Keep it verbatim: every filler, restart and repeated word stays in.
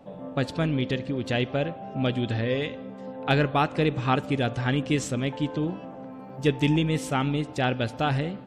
पचपन मीटर की ऊंचाई पर मौजूद है। अगर बात करें भारत की राजधानी के समय की तो जब दिल्ली में शाम में चार बजता है